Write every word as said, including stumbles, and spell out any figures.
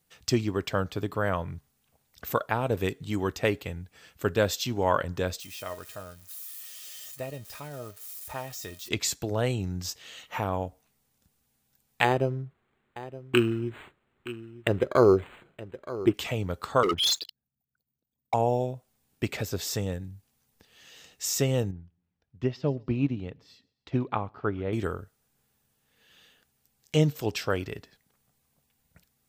till you return to the ground. For out of it you were taken, for dust you are, and dust you shall return. That entire passage explains how Adam, Adam, Eve, Eve, and the earth, and the earth became accursed, all because of sin. Sin, disobedience to our Creator, infiltrated